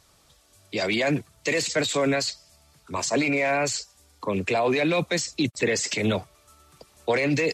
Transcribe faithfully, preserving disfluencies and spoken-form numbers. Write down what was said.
y habían tres personas más alineadas con Claudia López y tres que no. Por ende,